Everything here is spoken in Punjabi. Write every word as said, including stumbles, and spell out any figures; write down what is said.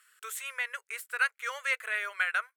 ਤੁਸੀਂ ਮੈਨੂੰ ਇਸ ਤਰ੍ਹਾਂ ਕਿਉਂ ਵੇਖ ਰਹੇ ਹੋ ਮੈਡਮ?